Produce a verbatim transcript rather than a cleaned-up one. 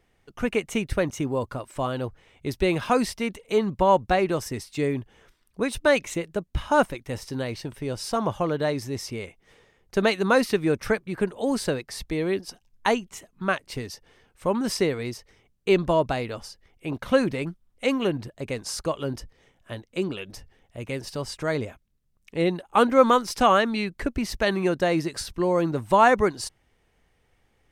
The Cricket T twenty World Cup final is being hosted in Barbados this June, which makes it the perfect destination for your summer holidays this year. To make the most of your trip, you can also experience eight matches from the series in Barbados, including England against Scotland and England against Australia. In under a month's time, you could be spending your days exploring the vibrant